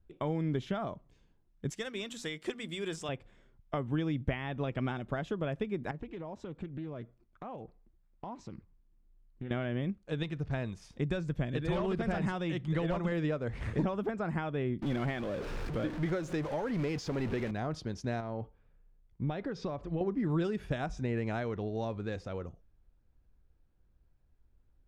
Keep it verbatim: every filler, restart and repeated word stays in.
own the show. It's going to be interesting. It could be viewed as like a really bad like amount of pressure, but I think it I think it also could be like, oh, awesome. You know what I mean? I think it depends. It does depend. It, it totally depends, depends on how they. It can go one way or the other. It all depends on how they, you know, handle it. But because they've already made so many big announcements now, Microsoft. What would be really fascinating? I would love this. I would.